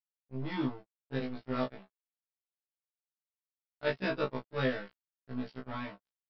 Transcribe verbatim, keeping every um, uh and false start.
knew that it was dropping. I sent up a flare to Mister Bryant.